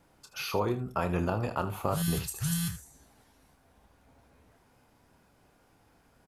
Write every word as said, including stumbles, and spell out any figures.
Scheuen eine lange Anfahrt nicht.